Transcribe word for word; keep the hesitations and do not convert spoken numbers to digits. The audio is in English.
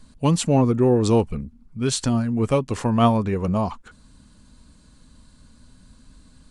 Once more the door was opened, this time without the formality of a knock.